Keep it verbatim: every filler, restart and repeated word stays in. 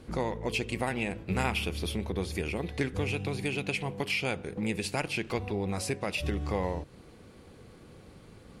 Tylko oczekiwanie nasze w stosunku do zwierząt, tylko że to zwierzę też ma potrzeby. Nie wystarczy kotu nasypać tylko